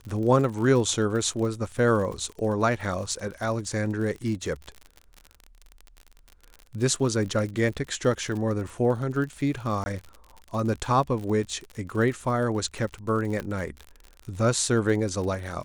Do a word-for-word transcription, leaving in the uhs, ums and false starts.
The one of real service was the Pharos, or lighthouse, at Alexandria, Egypt. This was a gigantic structure more than four hundred feet high, on the top of which a great fire was kept burning at night, thus serving as a lighthouse.